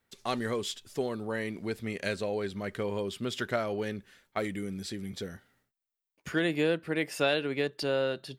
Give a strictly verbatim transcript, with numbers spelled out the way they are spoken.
I'm your host, Thorn Rain. With me, as always, my co-host, Mister Kyle Wynn. How you doing this evening, sir? Pretty good. Pretty excited. We get uh, to